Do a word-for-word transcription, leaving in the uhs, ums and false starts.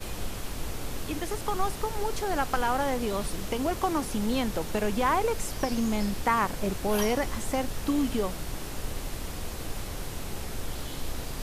Y entonces conozco mucho de la palabra de Dios, tengo el conocimiento, pero ya el experimentar, el poder hacer tuyo